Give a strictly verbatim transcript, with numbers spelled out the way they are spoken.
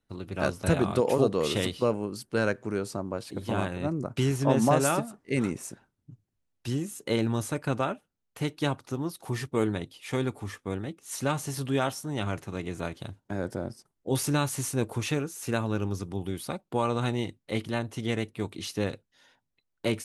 Ya, biraz da tabii ya. do- o da Çok doğru. şey. Zıpla, zıplayarak vuruyorsan başka falan Yani filan da. biz Ama Mastiff mesela en iyisi. biz elmasa kadar tek yaptığımız koşup ölmek. Şöyle koşup ölmek. Silah sesi duyarsın ya haritada gezerken. Evet, evet. O silah sesine koşarız silahlarımızı bulduysak. Bu arada hani eklenti gerek yok. İşte